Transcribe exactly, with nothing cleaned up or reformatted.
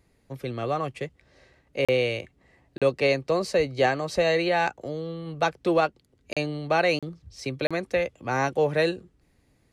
confirmado anoche. Eh, lo que entonces ya no sería un back-to-back en Bahrein, simplemente van a correr